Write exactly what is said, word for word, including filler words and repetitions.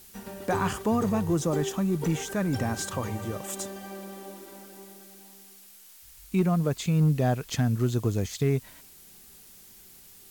به اخبار و گزارش‌های بیشتری دست خواهید یافت. ایران و چین در چند روز گذشته